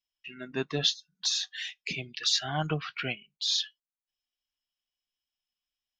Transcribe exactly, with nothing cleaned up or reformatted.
In the distance came the sound of trains.